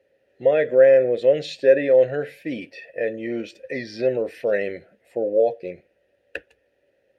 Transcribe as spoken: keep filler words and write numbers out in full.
My Gran was unsteady on her feet and used a Zimmer frame for walking.